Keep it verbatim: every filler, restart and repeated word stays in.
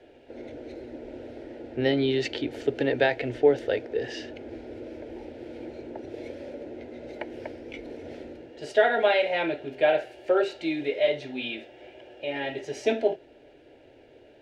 And then you just keep flipping it back and forth like this. To start our Mayan hammock, we've got to first do the edge weave. And it's a simple